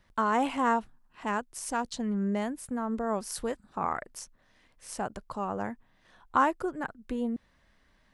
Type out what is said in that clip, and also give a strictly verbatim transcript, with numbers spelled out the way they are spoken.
I have had such an immense number of sweethearts, said the caller. I could not be